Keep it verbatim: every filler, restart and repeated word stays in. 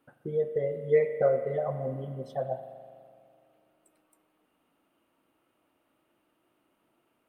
عطیه به یک داده عمومی می شود.